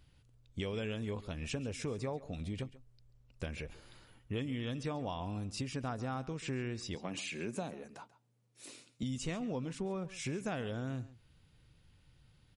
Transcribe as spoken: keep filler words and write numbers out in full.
有的人有很深的社交恐惧症，但是人与人交往，其实大家都是喜欢实在人的。以前我们说实在人